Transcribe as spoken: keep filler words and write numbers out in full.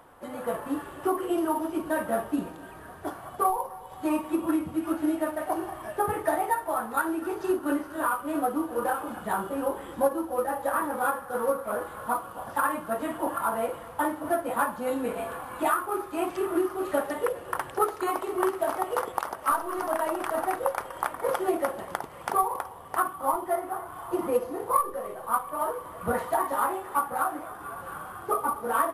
नहीं करती क्योंकि इन लोगों से इतना डरती है। तो स्टेट की पुलिस भी कुछ नहीं कर सकती, तो फिर करेगा कौन? मान लीजिए चीफ मिनिस्टर, आपने मधु कोड़ा को जानते हो, मधु कोड़ा चार हजार करोड़ पर हम सारे बजट को खा गए और इस वक्त तिहाड़ जेल में है। क्या कोई स्टेट की पुलिस कुछ कर सकी? कुछ स्टेट की पुलिस कर सकी? आप मुझे बताइए, कर सकी? कुछ नहीं कर सकी। तो अब कौन करेगा इस देश में? कौन करेगा? आफ्टर ऑल भ्रष्टाचार एक अपराध है, तो अपराध